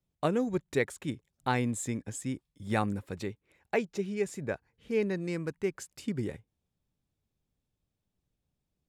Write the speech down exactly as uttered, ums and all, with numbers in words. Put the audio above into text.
ꯑꯅꯧꯕ ꯇꯦꯛꯁꯀꯤ ꯑꯥꯏꯟꯁꯤꯡ ꯑꯁꯤ ꯌꯥꯝꯅ ꯐꯖꯩ! ꯑꯩ ꯆꯍꯤ ꯑꯁꯤꯗ ꯍꯦꯟꯅ ꯅꯦꯝꯕ ꯇꯦꯛꯁ ꯊꯤꯕ ꯌꯥꯏ!